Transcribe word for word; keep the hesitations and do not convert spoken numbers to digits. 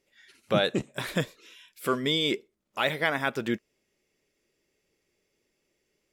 But for me, I kind of have to do